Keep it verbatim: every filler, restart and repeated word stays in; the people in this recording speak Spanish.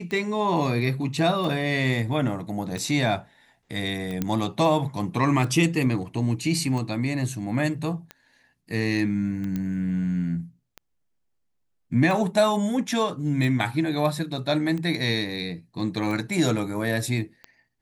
tengo, que he escuchado es, bueno, como te decía, eh, Molotov, Control Machete, me gustó muchísimo también en su momento. Em, Me ha gustado mucho, me imagino que va a ser totalmente eh, controvertido lo que voy a decir.